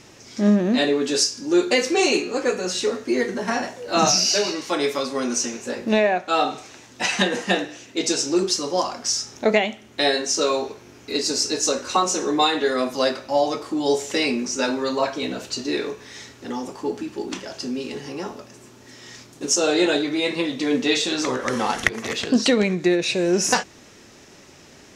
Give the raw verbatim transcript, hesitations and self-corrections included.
Mm-hmm. And it would just loop. It's me! Look at the short beard and the hat. Uh, that would have been funny if I was wearing the same thing. Yeah. Um, and then it just loops the vlogs. Okay. And so it's just, it's a constant reminder of like all the cool things that we were lucky enough to do and all the cool people we got to meet and hang out with. And so, you know, you'd be in here doing dishes or, or not doing dishes. Doing dishes.